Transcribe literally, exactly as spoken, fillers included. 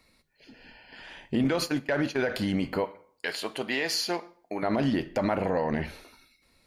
Indossa il camice da chimico e sotto di esso una maglietta marrone.